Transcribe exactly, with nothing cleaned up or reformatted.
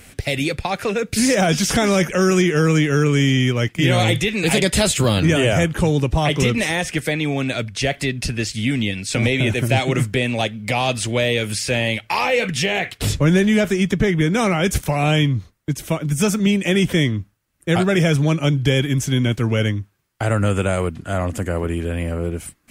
petty apocalypse. Yeah, just kind of like early, early, early, like, you, you know, know. I didn't. It's I, like a test run. Yeah, yeah. Head cold apocalypse. I didn't ask if anyone objected to this union, so maybe if that would have been like God's way of saying, I object. And then you have to eat the pig. No, no, it's fine. It's fine. This doesn't mean anything. Everybody I, has one undead incident at their wedding. I don't know that I would, I don't think I would eat any of it if